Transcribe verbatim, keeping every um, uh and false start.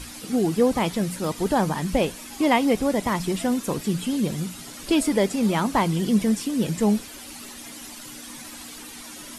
务优待政策不断完备，越来越多的大学生走进军营。这次的近两百名应征青年中，